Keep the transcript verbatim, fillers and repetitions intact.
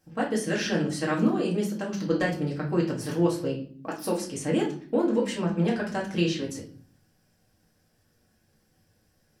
Папе совершенно все равно, и вместо того, чтобы дать мне какой-то взрослый отцовский совет, он, в общем, от меня как-то открещивается.